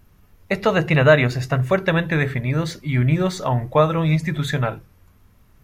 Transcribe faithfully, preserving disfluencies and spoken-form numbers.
Estos destinatarios están fuertemente definidos y unidos a un cuadro institucional.